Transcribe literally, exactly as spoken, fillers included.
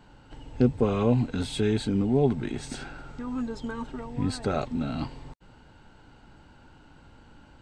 Hippo is chasing the wildebeest. He opened his mouth real wide. He stopped now.